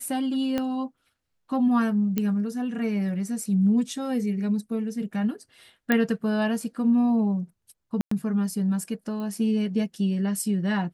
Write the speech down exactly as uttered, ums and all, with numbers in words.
salido como a, digamos, los alrededores así mucho, decir, digamos, pueblos cercanos, pero te puedo dar así como, como información más que todo así de, de aquí de la ciudad.